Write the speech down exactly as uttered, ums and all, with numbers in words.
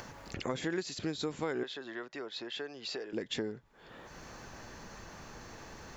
Australia's experience so far illustrates the gravity of the situation, he said at the lecture.